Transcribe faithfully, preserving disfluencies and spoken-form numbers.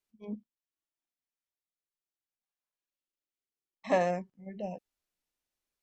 Hum. É, verdade.